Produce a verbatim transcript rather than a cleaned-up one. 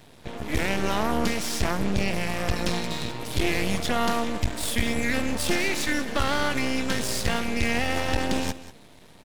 月老也想念，贴一张寻人启事，把你们想念。